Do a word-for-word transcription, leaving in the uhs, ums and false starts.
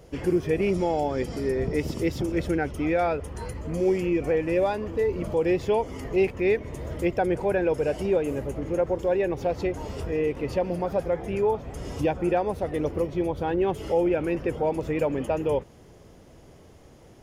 El crucerismo este, es, es, es una actividad muy relevante y por eso es que esta mejora en la operativa y en la infraestructura portuaria nos hace eh, que seamos más atractivos y aspiramos a que en los próximos años obviamente podamos seguir aumentando